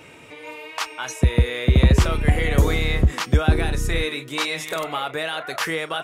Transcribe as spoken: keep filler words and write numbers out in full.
I said, yeah, Soaker here to win. Do I gotta say it again? Stole my bet out the crib. I